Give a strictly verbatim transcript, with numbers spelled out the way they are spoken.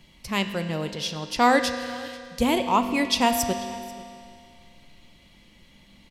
Time for no additional charge. Get it off your chest with